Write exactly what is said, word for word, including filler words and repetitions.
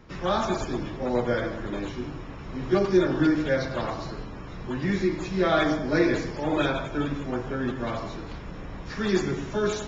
Processing all of that information, we built in a really fast processor. We're using T I's latest O M A P thirty-four thirty processor. Tree is the first